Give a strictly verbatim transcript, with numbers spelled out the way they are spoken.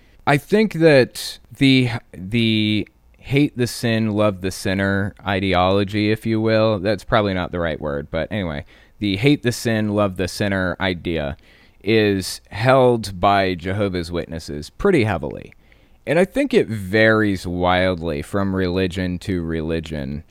I think that the the hate the sin, love the sinner ideology, if you will, that's probably not the right word, but anyway, the hate the sin, love the sinner idea is held by Jehovah's Witnesses pretty heavily. And I think it varies wildly from religion to religion